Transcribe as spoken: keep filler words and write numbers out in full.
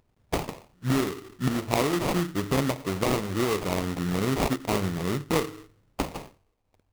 Je, die Halle besonders sagen würde, dann die Menschen einmal